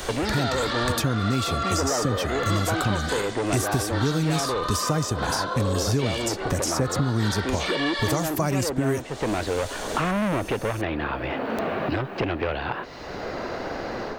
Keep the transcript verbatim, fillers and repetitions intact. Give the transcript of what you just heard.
Temper, determination is essential in overcoming them. It's this willingness, decisiveness, and resilience that sets Marines apart. With our fighting spirit,